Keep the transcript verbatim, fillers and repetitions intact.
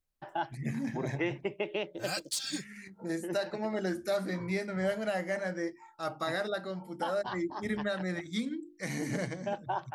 ¿Por qué? Está como me lo está ofendiendo, me dan unas ganas de apagar la computadora y irme a Medellín.